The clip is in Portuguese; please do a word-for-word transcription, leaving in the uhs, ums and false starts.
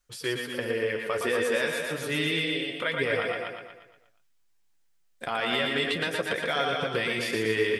Você é, fazer exércitos e ir pra guerra. Aí é meio que nessa pegada também. Você